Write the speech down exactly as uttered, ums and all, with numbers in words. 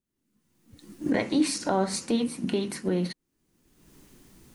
The East or State Gateway